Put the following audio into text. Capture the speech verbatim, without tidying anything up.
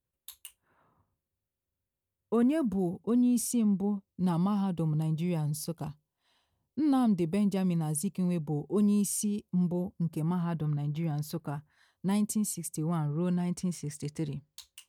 Onye bụ onyeisi mbụ na Mahadum Nigeria Nsụka? Nnamdi Benjamin Azikiwe bụ onyeisi mbụ nke Mahadum Nigeria Nsụka nineteen sixty-one ruo nineteen sixty-three.